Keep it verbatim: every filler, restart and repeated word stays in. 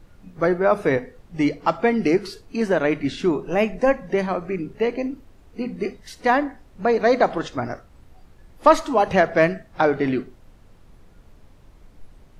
by way of a, the appendix is a right issue. Like that they have been taken the, the stand by right approach manner. First what happened, I will tell you.